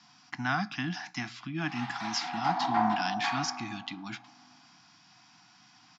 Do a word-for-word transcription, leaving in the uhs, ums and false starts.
Gnakel, der früher den Kreis Vlagtungen mit einschloss, gehörte ursprünglich